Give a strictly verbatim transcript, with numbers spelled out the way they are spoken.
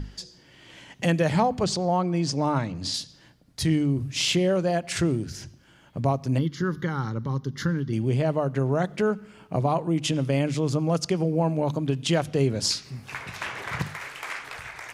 And to help us along these lines to share that truth about the nature of God, about the Trinity, we have our Director of Outreach and Evangelism. Let's give a warm welcome to Jeff Davis.